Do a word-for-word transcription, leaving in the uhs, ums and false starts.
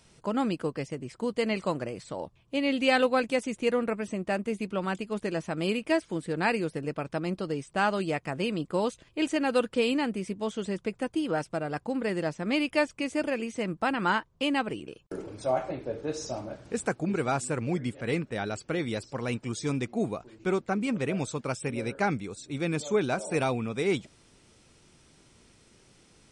económico que se discute en el Congreso. En el diálogo al que asistieron representantes diplomáticos de las Américas, funcionarios del Departamento de Estado y académicos, el senador Kaine anticipó sus expectativas para la Cumbre de las Américas que se realiza en Panamá en abril. Esta cumbre va a ser muy diferente a las previas por la inclusión de Cuba, pero también veremos otra serie de cambios y Venezuela será uno de ellos.